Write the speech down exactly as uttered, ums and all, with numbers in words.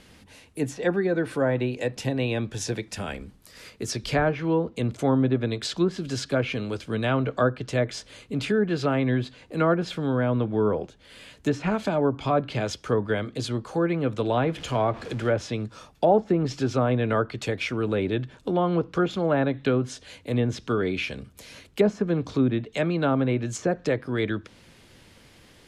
It's every other Friday at ten a.m. Pacific Time. It's a casual, informative, and exclusive discussion with renowned architects, interior designers, and artists from around the world. This half-hour podcast program is a recording of the live talk addressing all things design and architecture related, along with personal anecdotes and inspiration. Guests have included Emmy-nominated set decorator